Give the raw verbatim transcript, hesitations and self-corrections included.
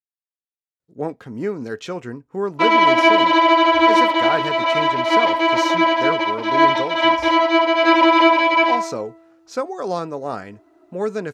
won't commune their children who are living in sin, as if God had to change himself to suit their worldly indulgence. Also, somewhere along the line, more than a